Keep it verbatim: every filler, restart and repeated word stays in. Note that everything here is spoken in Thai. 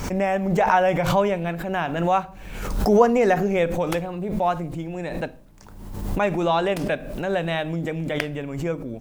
แนนมึงจะอะไรกับเขาอย่างนั้นขนาดนั้นวะกูว่านี่แหละคือเหตุผลเลยทำไมพี่ปอถึงทิ้งมึงเนี่ยแต่ไม่กูล้อเล่นแต่นั่นแหละแนนมึงจะมึงใจเย็นๆมึงเชื่อกู